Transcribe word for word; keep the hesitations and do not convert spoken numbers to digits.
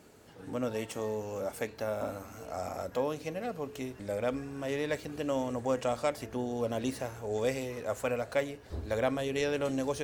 Bueno, de hecho afecta a, a todo en general porque la gran mayoría de la gente no, no puede trabajar. Si tú analizas o ves afuera de las calles, la gran mayoría de los negocios